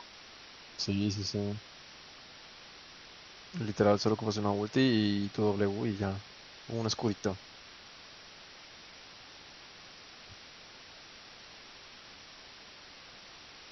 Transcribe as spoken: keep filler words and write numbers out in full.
Sí, sí, sí. Literal, solo ocupas una ulti y tu W y ya. Un escudito.